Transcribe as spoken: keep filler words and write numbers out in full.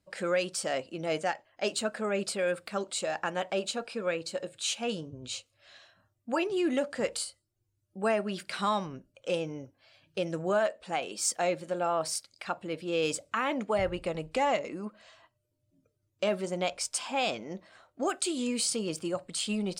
curator, you know, that H R curator of culture and that H R curator of change. When you look at where we've come in in the workplace over the last couple of years and where we're going to go over the next ten, what do you see as the opportunity